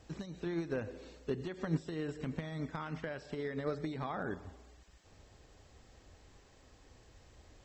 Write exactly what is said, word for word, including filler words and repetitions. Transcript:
think through the, the differences, comparing contrast here, and it would be hard.